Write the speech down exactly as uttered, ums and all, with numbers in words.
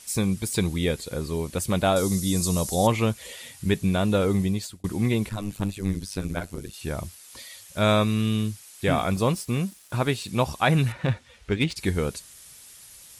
ein bisschen weird. Also, dass man da irgendwie in so einer Branche miteinander irgendwie nicht so gut umgehen kann, fand ich irgendwie ein bisschen merkwürdig, ja. Ähm, ja, hm. ansonsten habe ich noch einen Bericht gehört.